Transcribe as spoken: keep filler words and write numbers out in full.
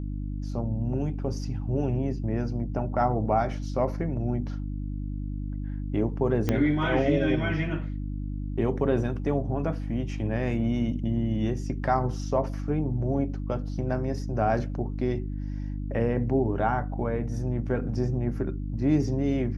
são muito assim ruins mesmo, então o carro baixo sofre muito. Eu, por exemplo, eu imagino, tenho, eu imagino. Eu, por exemplo, tenho um Honda Fit, né? E, e esse carro sofre muito aqui na minha cidade, porque é buraco, é desnivel, desnivel, desnivel